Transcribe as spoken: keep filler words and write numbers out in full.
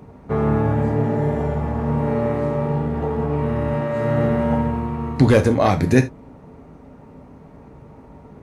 بقاتم عابدة